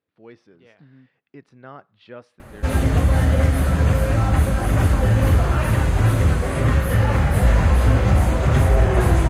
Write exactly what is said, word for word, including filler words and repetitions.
voices. Yeah. Mm-hmm. It's not just that they're